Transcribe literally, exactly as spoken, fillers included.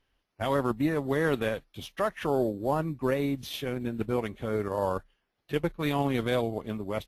However, be aware that the structural one grades shown in the building code are typically only available in the West